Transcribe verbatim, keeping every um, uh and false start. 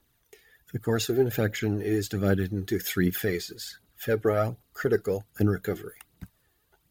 The course of infection is divided into three phases: febrile, critical, and recovery.